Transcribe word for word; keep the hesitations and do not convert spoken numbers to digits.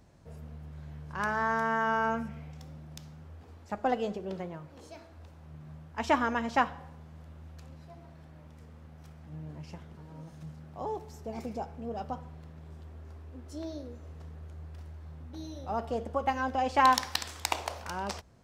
Uh, siapa lagi yang cik belum tanya? Aisyah. Aisyah, Ahmad Aisyah. Hmm, Aisyah. Oops, jangan pijak. Ni huruf apa? G. B. Okey, tepuk tangan untuk Aisyah. Uh,